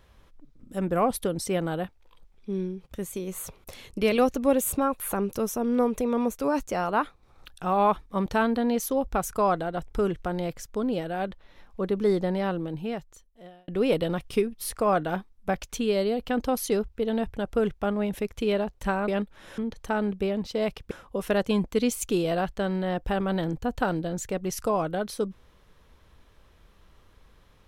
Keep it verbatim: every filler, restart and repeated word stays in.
en bra stund senare. Mm, precis. Det låter både smärtsamt och som någonting man måste åtgärda. Ja, om tanden är så pass skadad att pulpan är exponerad, och det blir den i allmänhet, då är det en akut skada. Bakterier kan ta sig upp i den öppna pulpan och infektera tanden, tandben, käkben. Och för att inte riskera att den permanenta tanden ska bli skadad så